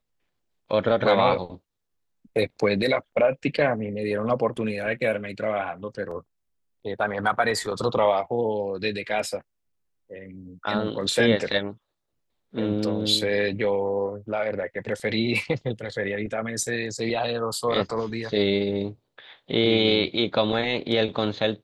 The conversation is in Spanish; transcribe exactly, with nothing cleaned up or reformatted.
Otro Bueno, trabajo. después de las prácticas a mí me dieron la oportunidad de quedarme ahí trabajando, pero eh, también me apareció otro trabajo desde casa en, en un Ah, call sí, center. ese. mm, Entonces yo la verdad que preferí, preferí evitarme ese, ese viaje de dos horas es- todos los días. sí. Y, Y y cómo es, y el concepto